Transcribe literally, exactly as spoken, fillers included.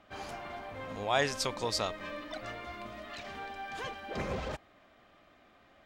Why is it so close up?